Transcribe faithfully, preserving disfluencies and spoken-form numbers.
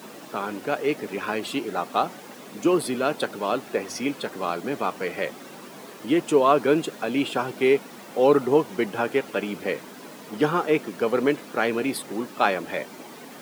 पाकिस्तान का एक रिहायशी इलाका जो ज़िला चकवाल तहसील चकवाल में वाक़ है। ये चोआगंज अली शाह के औरढोक बिड्ढा के करीब है। यहाँ एक गवर्नमेंट प्राइमरी स्कूल कायम है।